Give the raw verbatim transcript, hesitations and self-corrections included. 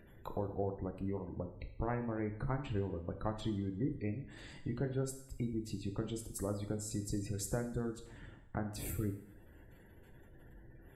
or, or like your like primary country or the country you live in, you can just edit it. You can just, as you can see, it says here standard and free.